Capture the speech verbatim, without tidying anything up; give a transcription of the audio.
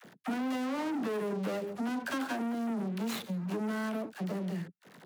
Mulewa obedo dek ma kaka nen gicu gimaro adada.